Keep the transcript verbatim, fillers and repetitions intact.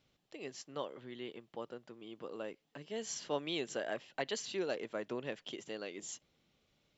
think it's not really important to me but like I guess for me it's like I've I just feel like if I don't have kids then like it's